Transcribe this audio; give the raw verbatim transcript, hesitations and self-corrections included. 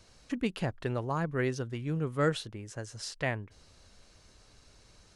should be kept in the libraries of the universities as a standard.